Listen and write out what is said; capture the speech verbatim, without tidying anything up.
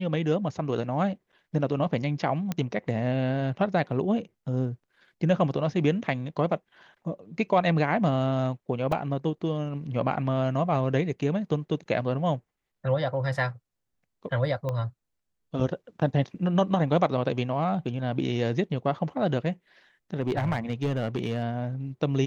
như mấy đứa mà xăm đuổi tụi nó ấy. Nên là tụi nó phải nhanh chóng tìm cách để thoát ra cả lũ ấy. Ừ. Chứ nếu không mà tụi nó sẽ biến thành cái quái vật. Ờ, cái con em gái mà của nhỏ bạn mà tôi tôi nhỏ bạn mà nó vào đấy để kiếm ấy, tôi tôi kể em rồi đúng không? Thành quái vật luôn hay sao? Thành quái vật luôn hả? Ờ, thành, thành nó nó nó thành quái vật rồi tại vì nó kiểu như là bị ờ, giết nhiều quá không thoát ra được ấy. Tức là bị ám ảnh này kia rồi bị ờ, tâm lý